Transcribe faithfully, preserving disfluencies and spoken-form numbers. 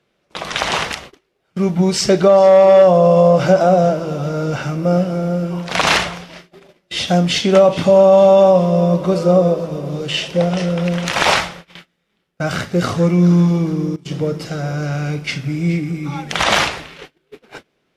رو بوسگاه احمد شمشیرا پا گذاشتم، وقت خروج با تکبیر